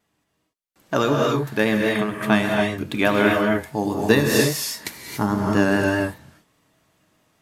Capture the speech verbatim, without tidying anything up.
Hello, hello. Today I'm going to try and put together all of this, and uh,